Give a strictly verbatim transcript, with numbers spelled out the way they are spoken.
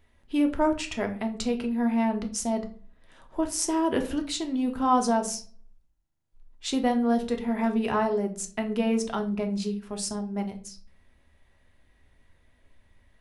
He approached her, and taking her hand, said, "What sad affliction you cause us!" She then lifted her heavy eyelids and gazed on Genji for some minutes.